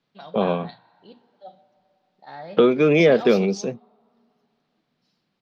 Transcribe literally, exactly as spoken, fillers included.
mà ông bảo Ờ. là ít thôi. Đấy, Tôi cứ nghĩ là nhiều ông tưởng sẽ